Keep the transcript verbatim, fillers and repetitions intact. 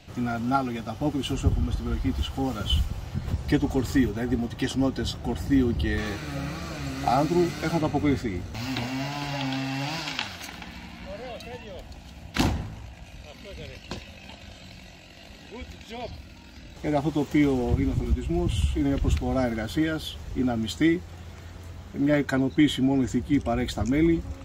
Είναι ανάλογα τα απόκριση όσο έχουμε στην περιοχή της χώρας και του Κορθείου, δηλαδή δημοτικές ενότητες Κορθείου και Άνδρου έχουν αποκριθεί. Ωραίο, τέλειο. Αυτό έκανε. Good job. Γιατί αυτό το οποίο είναι ο αθλητισμός είναι μια προσφορά εργασίας, είναι αμυστή, μια ικανοποίηση μόνο ηθική παρέχει στα μέλη.